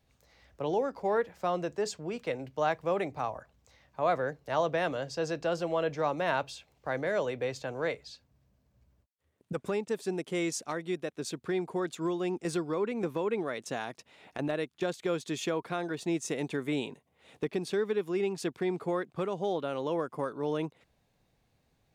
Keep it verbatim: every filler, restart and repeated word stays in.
But a lower court found that this weakened black voting power. However, Alabama says it doesn't want to draw maps, primarily based on race. The plaintiffs in the case argued that the Supreme Court's ruling is eroding the Voting Rights Act and that it just goes to show Congress needs to intervene. The conservative-leaning Supreme Court put a hold on a lower court ruling